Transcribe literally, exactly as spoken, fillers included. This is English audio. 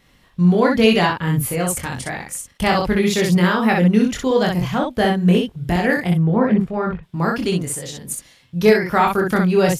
More data on sales contracts. Cattle producers now have a new tool that can help them make better and more informed marketing decisions. Gary Crawford from U S